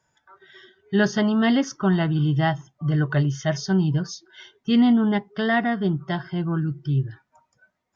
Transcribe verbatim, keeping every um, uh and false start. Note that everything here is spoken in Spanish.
Los animales con la habilidad de localizar sonidos tienen una clara ventaja evolutiva.